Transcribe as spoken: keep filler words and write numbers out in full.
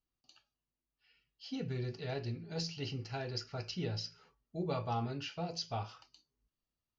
Hier bildet er den östlichen Teil des Quartiers Oberbarmen-Schwarzbach.